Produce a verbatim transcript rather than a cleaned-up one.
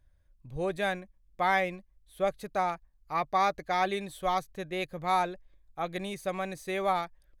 भोजन, पानि, स्वच्छता, आपातकालीन स्वास्थ्य देखभाल, अग्निशमन सेवा।